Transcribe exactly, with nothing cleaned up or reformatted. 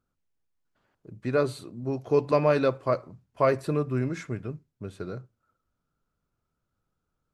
Biraz bu kodlamayla Py- Python'ı duymuş muydun mesela?